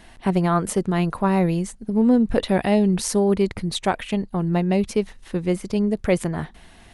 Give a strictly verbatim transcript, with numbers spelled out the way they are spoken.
Having answered my inquiries, the woman put her own sordid construction on my motive for visiting the prisoner.